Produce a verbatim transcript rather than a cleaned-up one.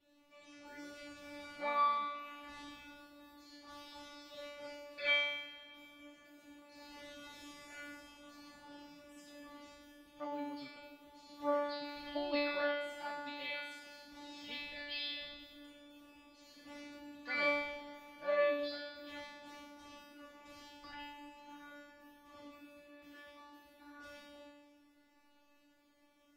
Probably wasn't the brightest. Holy crap! Out of the air. Hate that shit. Come here. Hey, you decided to jump.